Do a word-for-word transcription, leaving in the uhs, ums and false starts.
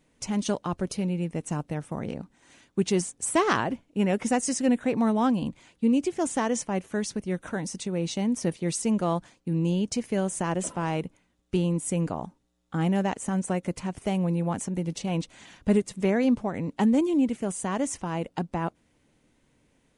potential opportunity that's out there for you, which is sad, you know, because that's just going to create more longing. You need to feel satisfied first with your current situation. So if you're single, you need to feel satisfied being single. I know that sounds like a tough thing when you want something to change, but it's very important. And then you need to feel satisfied about